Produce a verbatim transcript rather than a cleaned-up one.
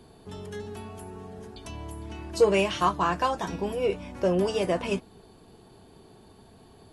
作为豪华高档公寓，本物业的配